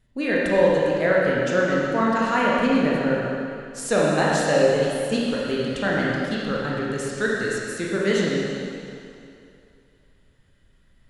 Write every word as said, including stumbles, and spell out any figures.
We are told that the arrogant German formed a high opinion of her, so much so that he secretly determined to keep her under the strictest supervision.